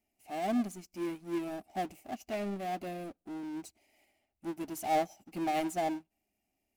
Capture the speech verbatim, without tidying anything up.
Verfahren, das ich dir hier heute vorstellen werde und wo wir das auch gemeinsam